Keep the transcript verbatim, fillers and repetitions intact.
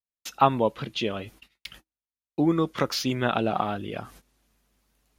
ambaŭ preĝejoj, unu proksime al la alia.